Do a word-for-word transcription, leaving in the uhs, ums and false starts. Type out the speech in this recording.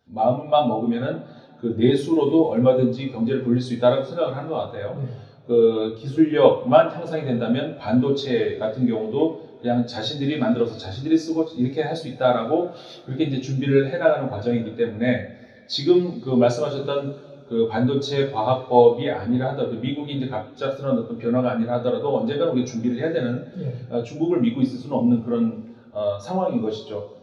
마음만 먹으면은 그 내수로도 얼마든지 경제를 돌릴 수 있다라고 생각을 하는 것 같아요. 네. 그 기술력만 향상이 된다면 반도체 같은 경우도 그냥 자신들이 만들어서 자신들이 쓰고 이렇게 할 수 있다라고 그렇게 이제 준비를 해나가는 과정이기 때문에 지금 그 말씀하셨던 그 반도체 과학법이 아니라 하더라도 미국이 이제 갑작스러운 어떤 변화가 아니라 하더라도 언젠가 우리가 준비를 해야 되는 네. 어, 중국을 믿고 있을 수는 없는 그런 어, 상황인 것이죠.